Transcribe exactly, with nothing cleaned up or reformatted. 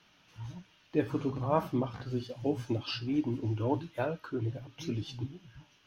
Der Fotograf machte sich auf nach Schweden, um dort Erlkönige abzulichten.